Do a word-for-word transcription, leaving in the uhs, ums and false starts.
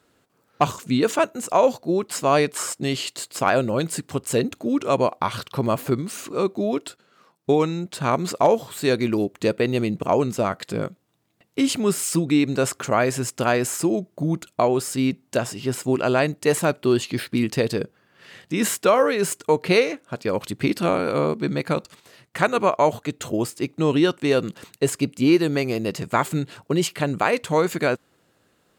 Ach, wir fanden es auch gut. Zwar jetzt nicht zweiundneunzig Prozent gut, aber acht Komma fünf äh, gut. Und haben es auch sehr gelobt, der Benjamin Braun sagte: Ich muss zugeben, dass Crysis drei so gut aussieht, dass ich es wohl allein deshalb durchgespielt hätte. Die Story ist okay, hat ja auch die Petra äh, bemeckert, kann aber auch getrost ignoriert werden. Es gibt jede Menge nette Waffen und ich kann weit häufiger